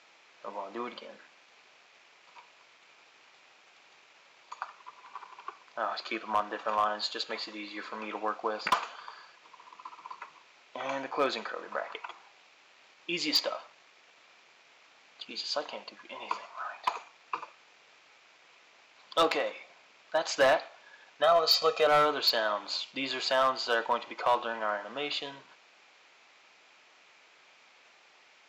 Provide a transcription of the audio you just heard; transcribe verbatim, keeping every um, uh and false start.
I want to do it again. I always keep them on different lines, just makes it easier for me to work with. And the closing curly bracket. Easy stuff. Jesus, I can't do anything right. Okay, that's that. Now let's look at our other sounds. These are sounds that are going to be called during our animation.